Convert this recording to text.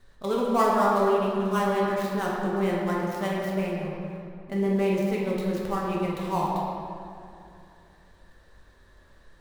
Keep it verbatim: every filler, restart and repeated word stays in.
A little farther on the leading, Highlander snuffed the wind like a setting spaniel, and then made a signal to his party again to halt.